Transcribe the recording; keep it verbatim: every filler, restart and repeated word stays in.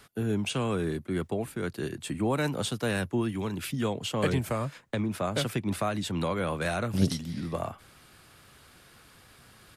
øh, så øh, blev jeg bortført øh, til Jordan, og så da jeg boede i Jordan i fire år, så er din far? Øh, af min far, ja. Så fik min far ligesom nok af at være der, fordi livet var